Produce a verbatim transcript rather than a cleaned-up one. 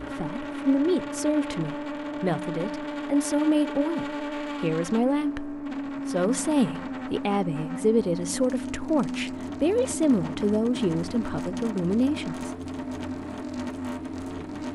Fat from the meat served to me, melted it, and so made oil. Here is my lamp." So saying, the abbé exhibited a sort of torch very similar to those used in public illuminations.